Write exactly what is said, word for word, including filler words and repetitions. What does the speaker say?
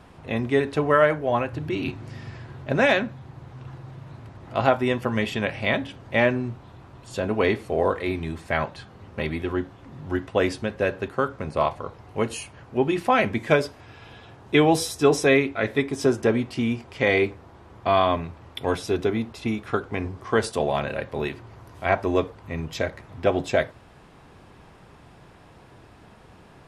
and get it to where I want it to be. And then I'll have the information at hand and send away for a new fount. Maybe the re replacement that the Kirkmans offer, which will be fine because it will still say, I think it says W T K um, or it says W T Kirkman Crystal on it, I believe. I have to look and check, double check.